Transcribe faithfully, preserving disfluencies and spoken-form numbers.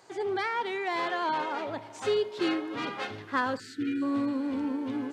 Doesn't matter at all. See cute, how smooth.